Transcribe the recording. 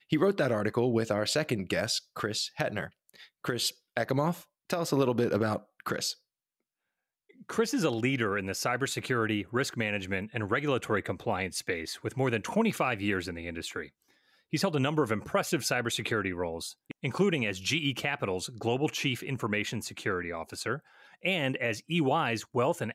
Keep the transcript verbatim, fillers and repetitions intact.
He wrote that article with our second guest, Chris Hetner. Chris Ekimoff, tell us a little bit about Chris. Chris is a leader in the cybersecurity, risk management, and regulatory compliance space with more than twenty-five years in the industry. He's held a number of impressive cybersecurity roles, including as G E Capital's Global Chief Information Security Officer and as E Y's Wealth and